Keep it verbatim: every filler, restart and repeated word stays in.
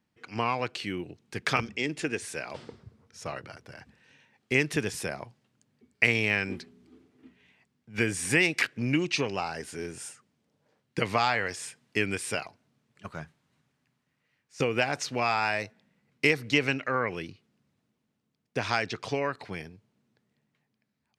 molecule to come into the cell. Sorry about that. Into the cell, and the zinc neutralizes the virus in the cell. Okay. So that's why, if given early, the hydrochloroquine